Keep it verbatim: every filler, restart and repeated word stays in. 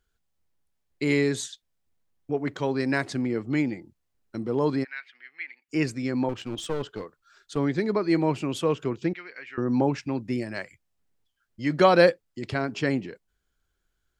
is what we call the anatomy of meaning. And below the anatomy of meaning is the emotional source code. So when you think about the emotional source code, think of it as your emotional D N A. You got it. You can't change it.